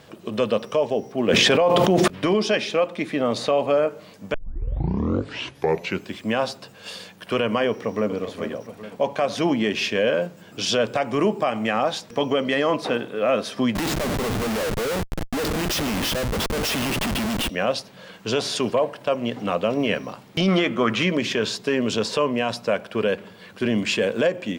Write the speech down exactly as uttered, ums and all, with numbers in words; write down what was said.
Dodatkową pulę środków, duże środki finansowe, wsparcie tych miast, które mają problemy rozwojowe. Okazuje się, że ta grupa miast pogłębiająca swój dystans rozwojowy jest liczniejsza, bo sto trzydzieści dziewięć miast, że Suwałk tam nie, nadal nie ma. I nie godzimy się z tym, że są miasta, które, którym się lepiej